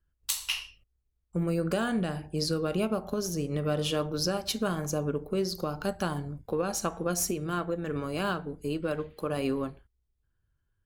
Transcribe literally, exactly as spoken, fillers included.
Omu Uganda izooba ry'abakozi nibarijaguza kibanza buri kwezi kwa kataano kubaasa kubasiima ahabw'emirimo yaabo ei barikukora yoona.